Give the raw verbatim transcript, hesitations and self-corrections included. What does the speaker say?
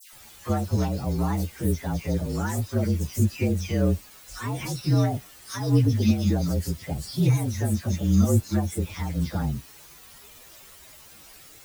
Like, like a lot of troops out there, a lot of celebrities to cheer too. I, I feel like I would have given you a most respect. He had done something most impressive having time.